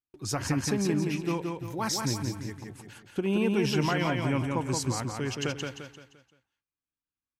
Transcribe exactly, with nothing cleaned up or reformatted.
zachęceni ludzi do własnych wypieków, które nie dość, że mają wyjątkowy smak, to jeszcze